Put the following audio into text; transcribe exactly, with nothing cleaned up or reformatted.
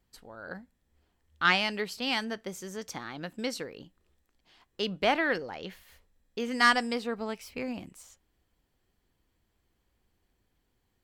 were, I understand that this is a time of misery. A better life is not a miserable experience.